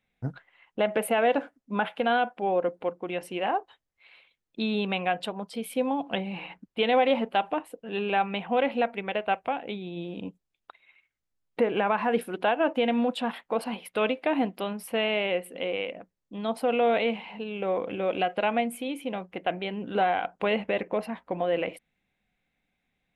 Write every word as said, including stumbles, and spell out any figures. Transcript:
¿Ah? La empecé a ver más que nada por, por curiosidad y me enganchó muchísimo. Eh, tiene varias etapas. La mejor es la primera etapa y te la vas a disfrutar. Tiene muchas cosas históricas, entonces eh, no solo es lo, lo- la trama en sí, sino que también la, puedes ver cosas como de la